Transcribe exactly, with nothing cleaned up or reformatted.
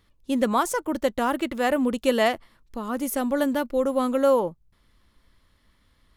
இந்த மாசம் கொடுத்த டார்கெட் வேற முடிக்கல, பாதி சம்பளம் தான் போடுவாங்களோ?